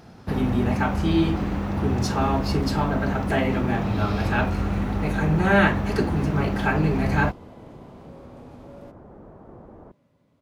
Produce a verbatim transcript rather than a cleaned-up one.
ยินดีนะครับที่คุณชอบชื่นชอบและประทับใจในโรงแรมของเรานะครับในครั้งหน้าถ้าเกิดคุณจะมาอีกครั้งหนึ่งนะครับ